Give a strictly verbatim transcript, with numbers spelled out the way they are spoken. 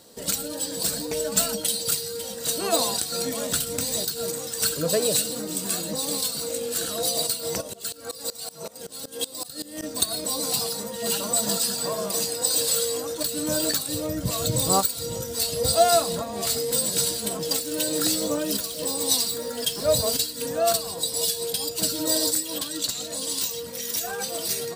Ano sa inyo? Ha?